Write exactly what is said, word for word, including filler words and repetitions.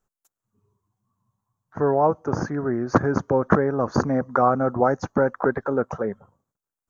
Throughout the series, his portrayal of Snape garnered widespread critical acclaim.